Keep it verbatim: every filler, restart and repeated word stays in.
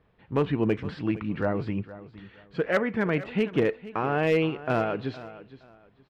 Most people make them sleepy, drowsy. So every time I take it, I uh, just